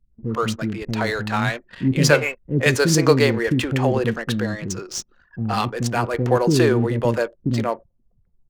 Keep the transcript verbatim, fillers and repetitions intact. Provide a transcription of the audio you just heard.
first like the entire time. You just have it's a single game where you have two totally different experiences. Um, it's not like Portal two where you both have you know